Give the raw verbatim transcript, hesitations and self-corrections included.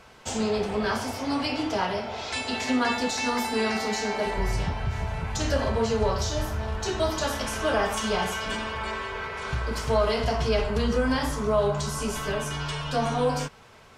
Brzmienie dwunastostrunowej gitary i klimatyczną, snującą się perkusję. Czy to w obozie Łotrzyc, czy podczas eksploracji jaskiń. Utwory takie jak Wilderness, Rope czy Sisters to hołd